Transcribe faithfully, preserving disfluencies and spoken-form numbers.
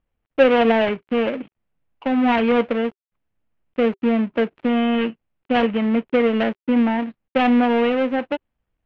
pero a la vez chévere. Como hay otros que siento que, que alguien me quiere lastimar, ya no veo esa persona